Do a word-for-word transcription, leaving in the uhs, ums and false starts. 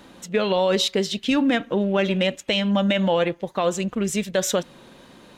biológicas de que o, o alimento tem uma memória por causa, inclusive, da sua